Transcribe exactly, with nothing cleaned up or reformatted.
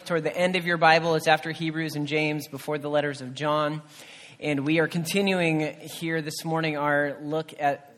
Toward the end of your Bible, it's after Hebrews and James, before the letters of John. And we are continuing here this morning our look at